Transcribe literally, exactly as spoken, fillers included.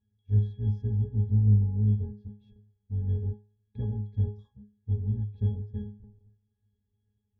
Je suis saisi de deux amendements identiques, numéros quarante-quatre et mille quarante et un.